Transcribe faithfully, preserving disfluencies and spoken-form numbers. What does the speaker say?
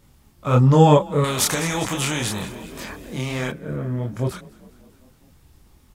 но скорее опыт жизни. И вот